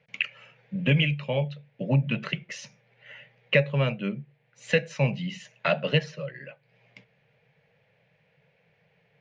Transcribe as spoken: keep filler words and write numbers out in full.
deux mille trente, route de Trix. quatre-vingt-deux, sept cent dix à Bressolles.